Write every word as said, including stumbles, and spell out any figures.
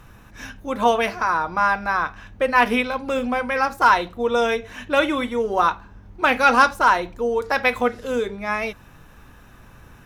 กูโทรไปหามันอ่ะเป็นอาทิตย์แล้วมึงไม่ไม่รับสายกูเลยแล้วอยู่ๆอ่ะมันก็รับสายกูแต่เป็นคนอื่นไง